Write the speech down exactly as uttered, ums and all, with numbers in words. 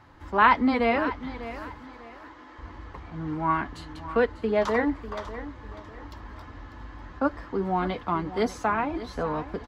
flatten it out, and we want to put the other hook, we want it on this side, so I'll put